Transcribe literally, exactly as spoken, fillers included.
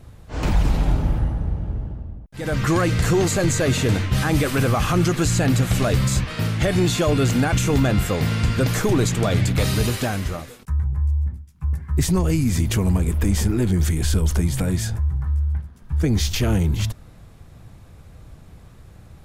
Get a great cool sensation and get rid of one hundred percent of flakes. Head and Shoulders Natural Menthol, the coolest way to get rid of dandruff. It's not easy trying to make a decent living for yourself these days. Things changed.